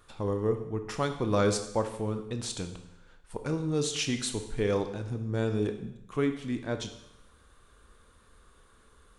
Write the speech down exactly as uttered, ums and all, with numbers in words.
however, were tranquilized but for an instant, for Eleanor's cheeks were pale and her manner greatly agitated.